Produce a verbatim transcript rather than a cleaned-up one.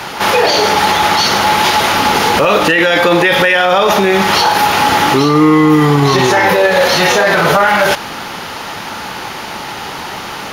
Oh, Jaguar komt dicht bij jouw hoofd nu. Oeh. Dit zijn de, dit zijn de gevangenen.